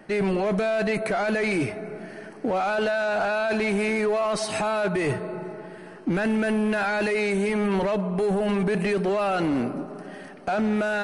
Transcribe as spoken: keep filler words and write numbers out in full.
وبارك عليه وعلى آله وأصحابه من من عليهم ربهم بالرضوان. أما